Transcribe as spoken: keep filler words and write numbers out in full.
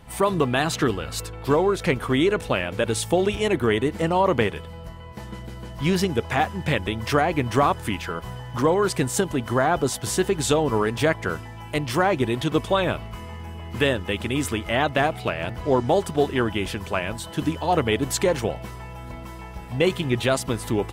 From the master list, growers can create a plan that is fully integrated and automated. Using the patent-pending drag and drop feature, growers can simply grab a specific zone or injector and drag it into the plan. Then they can easily add that plan or multiple irrigation plans to the automated schedule. Making adjustments to a